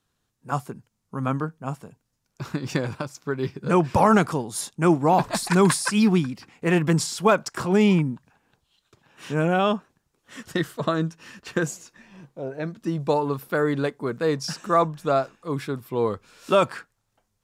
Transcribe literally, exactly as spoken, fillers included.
Nothing. Remember? Nothing. Yeah, that's pretty... That... No barnacles, no rocks, no seaweed. It had been swept clean. You know? They find just an empty bottle of fairy liquid. They had scrubbed that ocean floor. Look,